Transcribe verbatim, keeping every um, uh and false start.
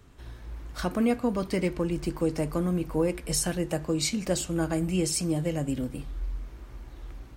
Japoniako botere politiko eta ekonomikoek ezarritako isiltasuna gaindiezina dela dirudi.